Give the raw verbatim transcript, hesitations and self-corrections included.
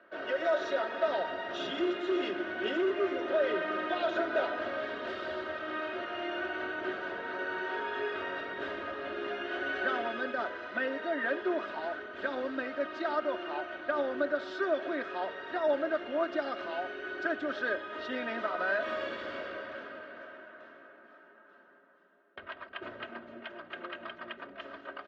也要想到奇迹一定会发生的。让我们的每个人都好，让我们每个家都好，让我们的社会好，让我们的国家好，这就是心灵法门。